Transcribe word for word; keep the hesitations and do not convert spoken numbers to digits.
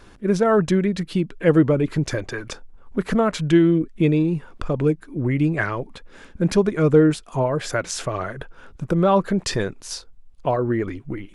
It is our duty to keep everybody contented. We cannot do any public weeding out until the others are satisfied that the malcontents are really we.